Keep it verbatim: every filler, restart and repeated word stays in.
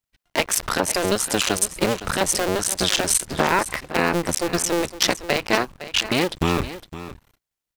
expressionistisches, impressionistisches Werk, ähm, das ein bisschen mit Chet Baker spielt.